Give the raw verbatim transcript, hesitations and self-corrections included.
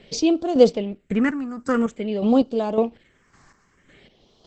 Siempre desde el primer minuto hemos tenido muy claro